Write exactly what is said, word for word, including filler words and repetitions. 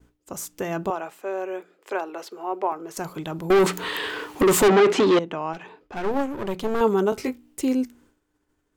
Fast det är bara för föräldrar som har barn med särskilda behov. Och då får man ju tio dagar per år. Och det kan man använda till, till